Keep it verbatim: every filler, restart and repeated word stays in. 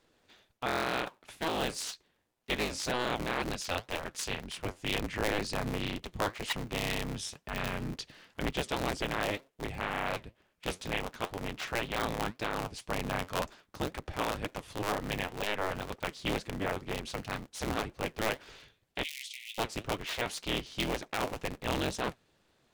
Uh, fellas, it is uh, madness out there, it seems, with the injuries and the departures from games. And, I mean, just on Wednesday night, we had, just to name a couple, I mean, Trae Young went down with a sprained ankle. Clint Capella hit the floor a minute later, and it looked like he was going to be out of the game sometime. Somehow he played through it. And Alexei Pokusevsky, he was out with an illness.